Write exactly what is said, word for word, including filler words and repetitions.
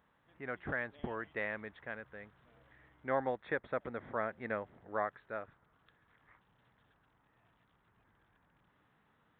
you know, transport, damage kind of thing. Normal chips up in the front, you know, rock stuff.